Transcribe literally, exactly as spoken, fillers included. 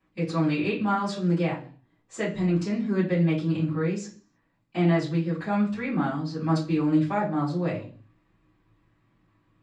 "It's only eight miles from the Gap," said Pennington, who had been making inquiries, "and as we have come three miles, it must be only five miles away."